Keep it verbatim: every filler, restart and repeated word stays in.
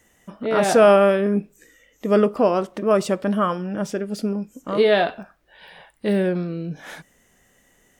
Yeah. Alltså, det var lokalt, det var i Köpenhamn. Alltså det var som... Ja. Yeah. Um,